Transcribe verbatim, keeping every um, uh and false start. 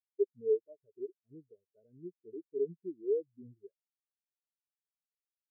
मेळोवपा खातीर आनी गोंयकारांनी फुडें करूंची वेळ दिवंक जाय.